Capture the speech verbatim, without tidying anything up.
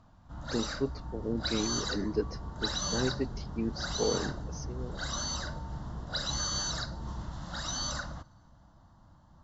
The football game ended with neither team scoring a single.